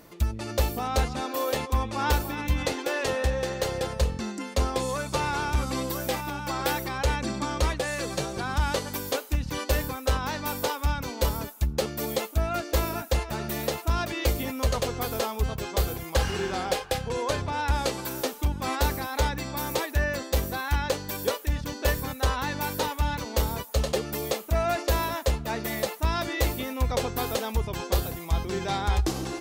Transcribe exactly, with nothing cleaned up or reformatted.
Faz amor incompatível. Oi, barulho, com a cara de pau, mas deu saudade. Eu te chutei quando a raiva tava no ar. Eu fui um trouxa, a gente sabe que nunca foi falta de amor, só foi falta de maturidade. Oi, barulho, desculpa a cara de pau, mas deu saudade. Eu te chutei quando a raiva tava no ar. Eu fui um trouxa, a gente sabe que nunca foi falta de amor, só foi falta de maturidade.